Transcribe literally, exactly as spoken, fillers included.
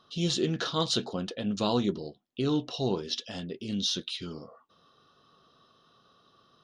He is inconsequent and voluble, ill-poised and insecure.